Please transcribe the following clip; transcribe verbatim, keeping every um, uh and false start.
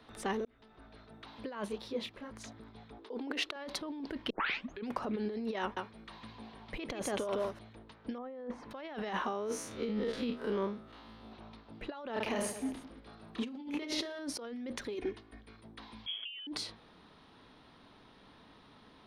sein Blasikirchplatz. Umgestaltung beginnt im kommenden Jahr. Petersdorf. Neues Feuerwehrhaus in Betrieb genommen. Plauderkästen. Jugendliche sollen mitreden. Und